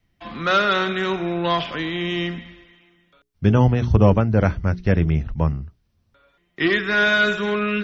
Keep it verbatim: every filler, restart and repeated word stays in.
الرحمن الرحیم به نام خداوند رحمتگر مهربان. اذا زل